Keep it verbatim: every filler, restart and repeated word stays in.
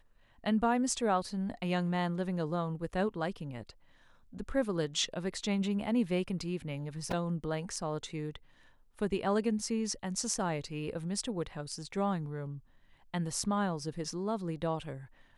and by Mister Elton, a young man living alone without liking it, the privilege of exchanging any vacant evening of his own blank solitude for the elegancies and society of Mister Woodhouse's drawing-room, and the smiles of his lovely daughter,